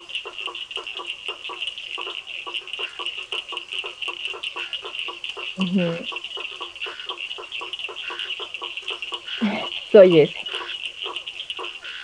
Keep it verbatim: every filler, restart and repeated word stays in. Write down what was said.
Ujú. Soy ese.